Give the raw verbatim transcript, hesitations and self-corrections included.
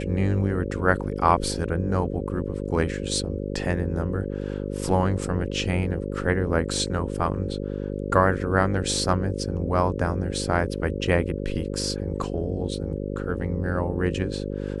afternoon, we were directly opposite a noble group of glaciers, some ten in number, flowing from a chain of crater-like snow fountains, guarded around their summits and well down their sides by jagged peaks and cols and curving mural ridges.